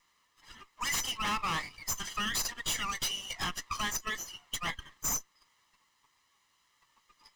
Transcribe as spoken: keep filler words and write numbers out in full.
Whiskey Rabbi is the first of a trilogy of klezmer-themed records.